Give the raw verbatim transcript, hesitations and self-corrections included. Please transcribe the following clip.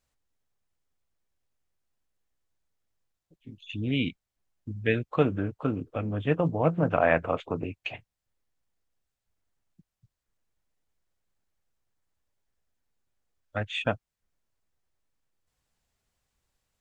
जी, बिल्कुल, बिल्कुल, और मुझे तो बहुत मजा आया था उसको देख के। अच्छा।